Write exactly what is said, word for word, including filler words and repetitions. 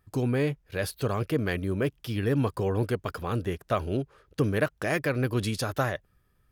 کو میں ریستوراں کے مینو میں کیڑے مکوڑوں کے پکوان دیکھتا ہوں تو میرا قے کرنے کو جی چاہتا ہے۔